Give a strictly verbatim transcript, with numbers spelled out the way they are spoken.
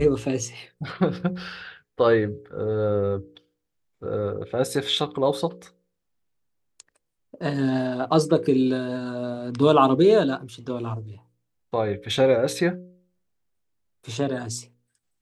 ايوه في اسيا. طيب آه، آه، في آسيا، في الشرق الأوسط. آه، قصدك ال- الدول العربية؟ لا، مش الدول العربية. طيب في شرق آسيا. في شرق اسيا.